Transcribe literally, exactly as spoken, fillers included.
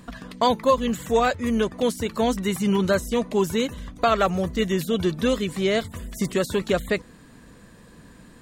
Encore une fois, une conséquence des inondations causées par la montée des eaux de deux rivières, situation qui affecte